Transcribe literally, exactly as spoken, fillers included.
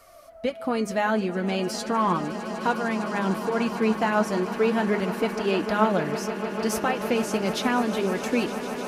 Bitcoin's value remains strong, hovering around forty-three thousand three hundred fifty-eight dollars, despite facing a challenging retreat